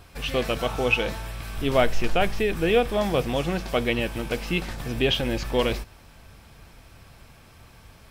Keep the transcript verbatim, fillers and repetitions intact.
что-то похожее. Evaxi Taxi дает вам возможность погонять на такси с бешеной скоростью.